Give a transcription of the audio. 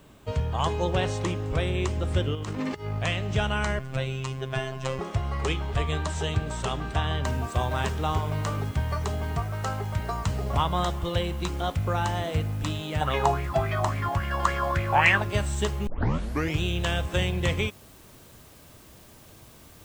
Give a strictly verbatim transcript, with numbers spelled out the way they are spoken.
Uncle Wesley played the fiddle and John R. played the banjo. We'd pick and sing sometimes all night long. Mama played the upright piano, and I guess it ain't a thing to hear.